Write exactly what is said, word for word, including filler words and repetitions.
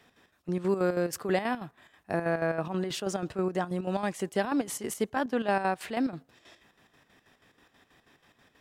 au niveau euh, scolaire, euh, rendre les choses un peu au dernier moment, et cetera. Mais c'est, c'est pas de la flemme.